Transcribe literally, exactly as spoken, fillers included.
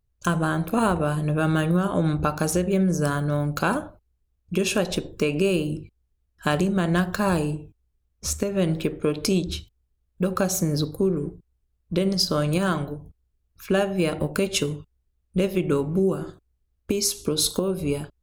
Abantu aba nibamanywa omu mpaka z'ebyemizaano nka Joshua Cheptegei, Halima Nakai, Stephen Kiprotich, Dorcas Nzukuru, Dennis Onyango, Flavia Okecho, David Obua, Peace Proscovia,